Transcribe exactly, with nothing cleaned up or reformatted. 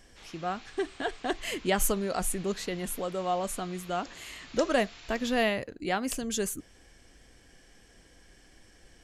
chyba. Ja som ju asi dlhšie nesledovala, sa mi zdá. Dobre, takže ja myslím, že